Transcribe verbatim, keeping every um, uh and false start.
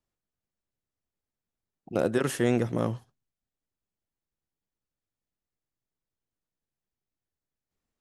ما قدرش ينجح معاهم.